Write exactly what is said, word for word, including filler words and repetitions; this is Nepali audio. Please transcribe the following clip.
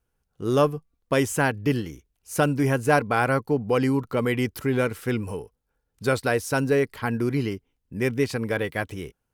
लभ, पैसा, डिल्ली सन् दुई हजार बाह्रको बलिउड कमेडी थ्रिलर फिल्म हो जसलाई सञ्जय खान्डुरीले निर्देशन गरेका थिए।